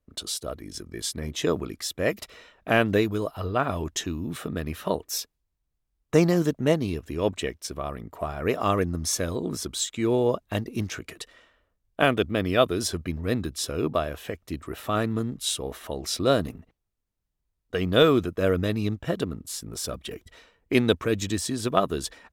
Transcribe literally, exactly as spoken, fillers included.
to studies of this nature will expect, and they will allow too for many faults. They know that many of the objects of our inquiry are in themselves obscure and intricate, and that many others have been rendered so by affected refinements or false learning. They know that there are many impediments in the subject, in the prejudices of others,